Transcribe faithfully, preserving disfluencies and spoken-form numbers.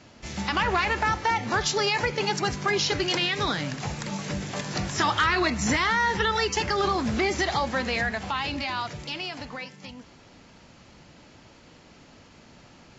Am I right about that? Virtually everything is with free shipping and handling. So I would definitely take a little visit over there to find out any of the great things.